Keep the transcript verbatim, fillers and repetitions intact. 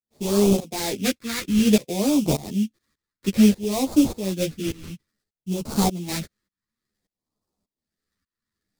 worrying about what got you to Oregon, because you also share with me your time in life.